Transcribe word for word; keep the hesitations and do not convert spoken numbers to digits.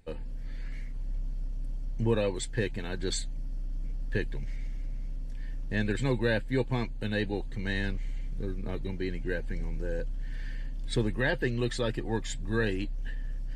uh, what I was picking. I just picked them. And there's no graph fuel pump enable command. There's not going to be any graphing on that. So the graphing looks like it works great.